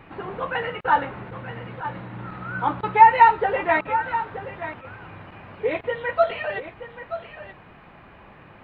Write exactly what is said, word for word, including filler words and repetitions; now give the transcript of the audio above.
उनको पहले निकाले, पहले निकाले। हम तो कह रहे हैं हम चले जाएंगे, हम चले जाएंगे। एक दिन में तो नहीं हुए, एक दिन में तो नहीं हुए।